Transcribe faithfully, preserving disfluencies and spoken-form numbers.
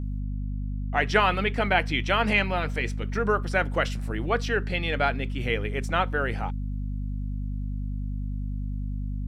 All right, John, let me come back to you. John Hamlin on Facebook. Drew Berquist, I have a question for you. What's your opinion about Nikki Haley? It's not very hot.